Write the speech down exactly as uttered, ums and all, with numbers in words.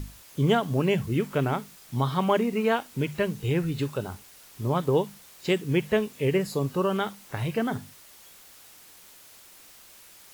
ᱤᱧᱟᱹᱜ ᱢᱚᱱᱮ ᱦᱩᱭᱩᱜ ᱠᱟᱱᱟ ᱢᱟᱦᱟᱢᱟᱨᱤ ᱨᱮᱭᱟᱜ ᱢᱤᱫᱴᱟᱝ ᱰᱷᱮᱣ ᱦᱤᱡᱩᱜ ᱠᱟᱱᱟ᱾ ᱱᱚᱣᱟ ᱫᱚ ᱪᱮᱫ ᱢᱤᱫᱴᱟᱝ ᱮᱲᱮ ᱥᱚᱱᱛᱚᱨᱟᱱᱟᱜ ᱛᱟᱦᱮᱸ ᱠᱟᱱᱟ?